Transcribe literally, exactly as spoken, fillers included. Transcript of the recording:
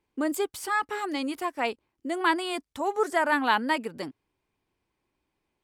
मोनसे फिसा फाहामनायनि थाखाय नों मानो एथ' बुरजा रां लानो नागिरदों?